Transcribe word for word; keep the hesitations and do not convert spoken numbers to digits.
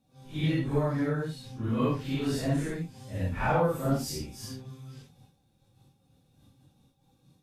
Heated door mirrors, remote keyless entry, and power front seats.